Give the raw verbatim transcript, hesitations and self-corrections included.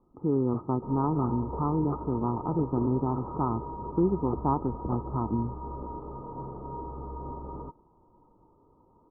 Materials like nylon and polyester, while others are made out of soft, breathable fabrics like cotton.